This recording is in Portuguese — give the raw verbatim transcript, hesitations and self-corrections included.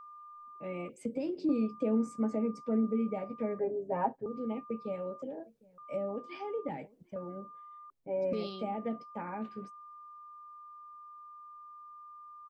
É, você tem que ter um, uma certa disponibilidade para organizar tudo, né? Porque é outra, é outra realidade. Então, é, até adaptar tudo.